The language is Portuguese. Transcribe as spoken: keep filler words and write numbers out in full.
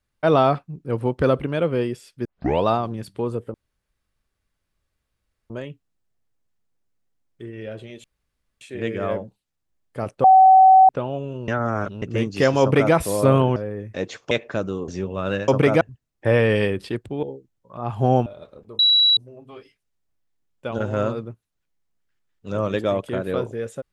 Vai lá, eu vou pela primeira vez. Vou lá, minha esposa também. E a gente é Legal. católico, então Ah, meio entendi. que é Vocês uma são obrigação. católicos. É É tipo ECA do Brasil lá, né? São obriga ca- é tipo a Roma do mundo aí. Aham. Então a Não, gente tem legal, que cara. Eu, fazer essa.